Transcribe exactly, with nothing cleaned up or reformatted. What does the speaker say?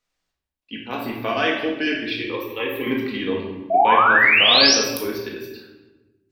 Die Parsifal-Gruppe besteht aus dreizehn Mitgliedern, wobei Parsifal das größte ist.